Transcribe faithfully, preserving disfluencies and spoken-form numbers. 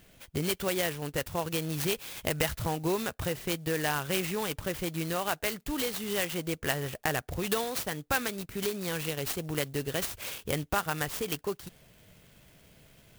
Des nettoyages vont être organisés. Bertrand Gaume, préfet de la région et préfet du Nord, appelle tous les usagers des plages à la prudence, à ne pas manipuler ni ingérer ces boulettes de graisse et à ne pas ramasser les coquilles.